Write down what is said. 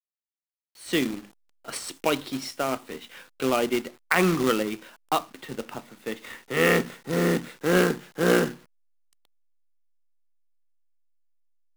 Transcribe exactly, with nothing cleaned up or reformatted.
Soon, a spiky starfish glided angrily up to the pufferfish.